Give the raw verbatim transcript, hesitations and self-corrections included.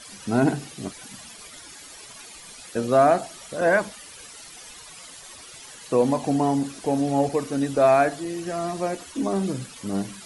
né? Exato. É, toma como uma, como uma oportunidade e já vai acostumando, né?